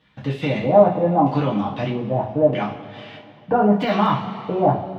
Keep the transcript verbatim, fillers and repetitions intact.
etter ferie og etter en lang koronaperiode, så det er bra. Dagens tema er